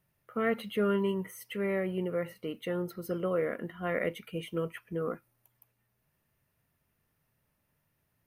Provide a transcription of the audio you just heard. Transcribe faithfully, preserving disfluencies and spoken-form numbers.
Prior to joining Strayer University, Jones was a lawyer and higher education entrepreneur.